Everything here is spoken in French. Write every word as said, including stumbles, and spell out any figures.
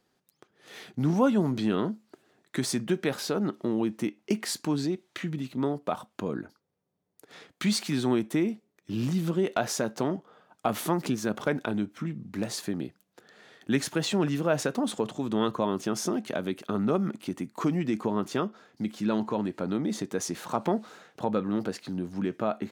Nous voyons bien que ces deux personnes ont été exposées publiquement par Paul, puisqu'ils ont été livrés à Satan afin qu'ils apprennent à ne plus blasphémer. L'expression « livré à Satan » se retrouve dans un Corinthiens cinq avec un homme qui était connu des Corinthiens, mais qui là encore n'est pas nommé, c'est assez frappant, probablement parce qu'il ne voulait pas